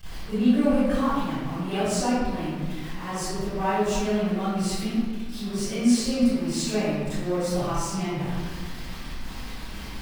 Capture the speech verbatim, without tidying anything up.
The Negro had caught him on the outside plane, as with the bridle trailing among his feet, he was instinctively straying towards the hacienda.